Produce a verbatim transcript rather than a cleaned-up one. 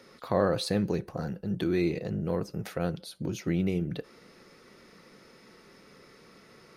car assembly plant in Douai in northern France was renamed.